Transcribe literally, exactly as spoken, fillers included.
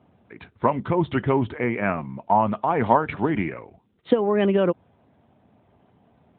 From Coast to Coast A M on iHeartRadio. So we're going to go to